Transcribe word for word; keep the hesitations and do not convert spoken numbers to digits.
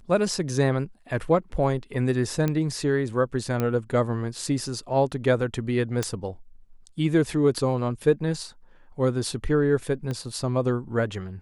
Let us examine at what point in the descending series representative government ceases altogether to be admissible, either through its own unfitness or the superior fitness of some other regimen.